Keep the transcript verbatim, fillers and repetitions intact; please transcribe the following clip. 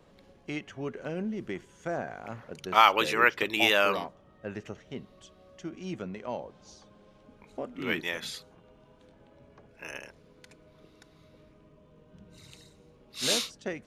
It would only be fair at this ah, stage you reckon he, um... up a little hint to even the odds. What do you think? Yes. Uh. Let's take